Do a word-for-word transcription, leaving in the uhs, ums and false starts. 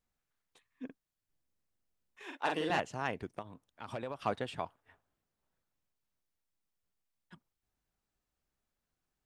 อันนี้แหละใช่ถูกต้องอ่ะเขาเรียกว่า culture shock